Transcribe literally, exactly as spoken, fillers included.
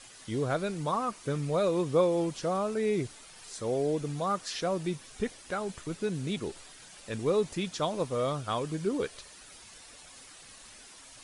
You haven't marked them well, though, Charlie. So the marks shall be picked out with a needle, and we'll teach Oliver how to do it.